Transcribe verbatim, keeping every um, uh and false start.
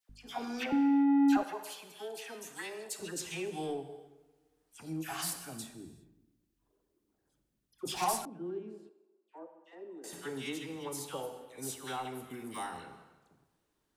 Of what people can bring to the table when you ask them to. The possibilities are endless for engaging oneself in the surrounding food environment.